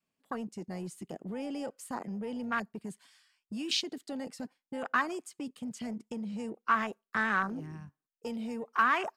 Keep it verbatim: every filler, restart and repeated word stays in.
disappointed and I used to get really upset and really mad because you should have done X. No, I need to be content in who I am, yeah. in who I